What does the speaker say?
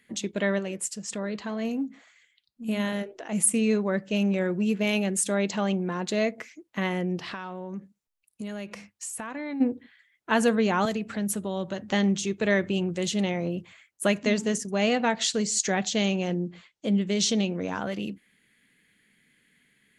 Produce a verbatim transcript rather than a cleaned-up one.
Jupiter relates to storytelling. And I see you working your weaving and storytelling magic, and how, you know, like Saturn as a reality principle, but then Jupiter being visionary. It's like there's this way of actually stretching and envisioning reality.